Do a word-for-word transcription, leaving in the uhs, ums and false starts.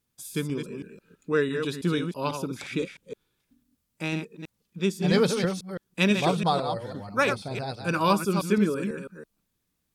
simulator where you're just doing awesome shit. And this and it was true. And it's just, right, an awesome simulator.